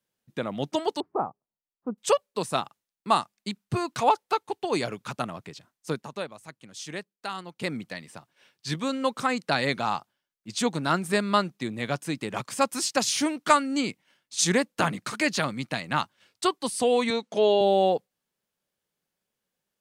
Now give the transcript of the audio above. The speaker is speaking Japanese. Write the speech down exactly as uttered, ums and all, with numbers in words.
ってのはもともとさちょっとさまあ一風変わったことをやる方なわけじゃん。それ例えばさっきのシュレッダーの件みたいにさ自分の描いた絵がいちおくなんぜんまんっていう値がついて落札した瞬間にシュレッダーにかけちゃうみたいなちょっとそういうこう